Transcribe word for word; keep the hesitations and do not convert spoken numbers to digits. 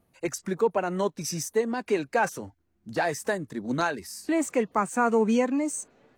explicó para Notisistema que el caso ya está en tribunales. ¿Crees que el pasado viernes